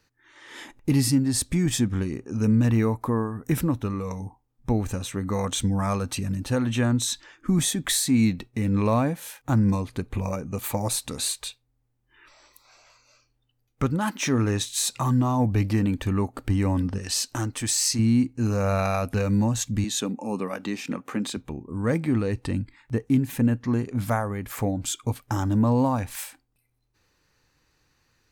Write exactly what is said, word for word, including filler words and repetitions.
It is indisputably the mediocre, if not the low, both as regards morality and intelligence, who succeed in life and multiply the fastest. But naturalists are now beginning to look beyond this and to see that there must be some other additional principle regulating the infinitely varied forms of animal life.